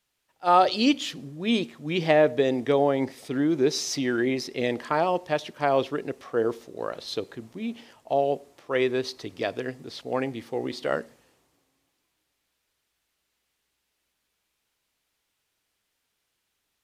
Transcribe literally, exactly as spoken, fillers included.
Uh, each week we have been going through this series, and Kyle, Pastor Kyle has written a prayer for us. So could we all pray this together this morning before we start?